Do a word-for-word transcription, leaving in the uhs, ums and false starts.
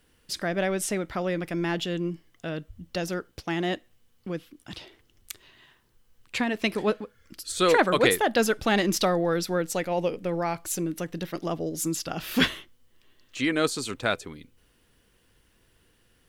describe it, I would say would probably like imagine a desert planet with I'm trying to think of what, what so Trevor, okay. What's that desert planet in Star Wars where it's like all the, the rocks and it's like the different levels and stuff? Geonosis or Tatooine?